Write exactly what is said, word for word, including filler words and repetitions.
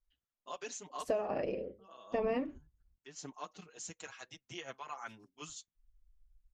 اه بيرسم قطر. بصراحة يعني. اه اه تمام. بيرسم قطر. السكه الحديد دي عباره عن جزء